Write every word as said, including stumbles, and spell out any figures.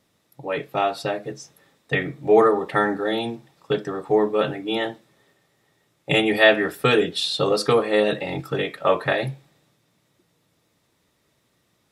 Wait five seconds. The border will turn green. Click the record button again, and you have your footage. So let's go ahead and click OK.